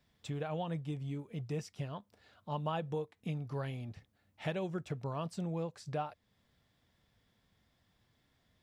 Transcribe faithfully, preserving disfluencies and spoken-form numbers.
Dude, I want to give you a discount on my book, Ingrained. Head over to bronson wilkes dot com.